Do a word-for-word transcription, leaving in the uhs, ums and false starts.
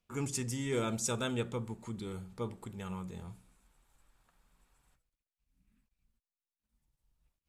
Comme je t'ai dit, euh, Amsterdam, il n'y a pas beaucoup de, pas beaucoup de Néerlandais, hein.